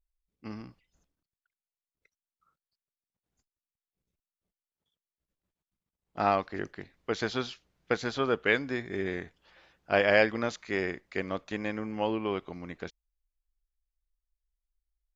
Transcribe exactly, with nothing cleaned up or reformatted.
Ujú. Ah, ok, ok. Pues eso es, pues eso depende. eh, hay, hay algunas que, que no tienen un módulo de comunicación